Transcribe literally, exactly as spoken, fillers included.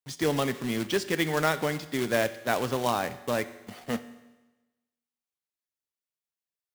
steal money from you. Just kidding, we're not going to do that. That was a lie. Like,